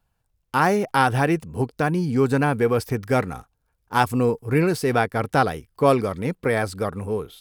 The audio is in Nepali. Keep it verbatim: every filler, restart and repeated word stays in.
आय आधारित भुक्तानी योजना व्यवस्थित गर्न आफ्नो ऋण सेवाकर्तालाई कल गर्ने प्रयास गर्नुहोस्।